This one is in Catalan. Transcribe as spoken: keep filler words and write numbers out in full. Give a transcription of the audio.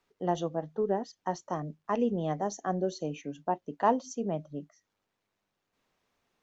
Les obertures estan alineades en dos eixos verticals simètrics.